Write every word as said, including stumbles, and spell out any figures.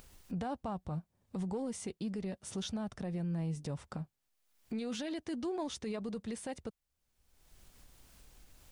«Да, папа», — в голосе Игоря слышна откровенная издевка. «Неужели ты думал, что я буду плясать под...»